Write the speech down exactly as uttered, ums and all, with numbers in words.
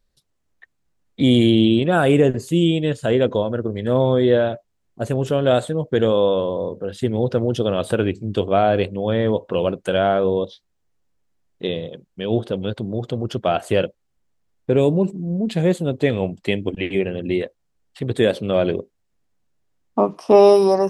Y nada, ir al cine, salir a comer con mi novia. Hace mucho no lo hacemos, pero, pero sí, me gusta mucho conocer distintos bares nuevos, probar tragos. Eh, me gusta, me gusta, me gusta mucho pasear. Pero mu- muchas veces no tengo tiempo libre en el día. Siempre estoy haciendo algo. Ok,